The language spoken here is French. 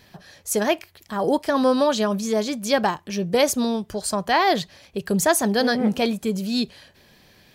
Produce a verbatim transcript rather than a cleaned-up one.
C'est vrai qu'à aucun moment, j'ai envisagé de dire bah, « je baisse mon pourcentage » et comme ça, ça me donne mmh. une qualité de vie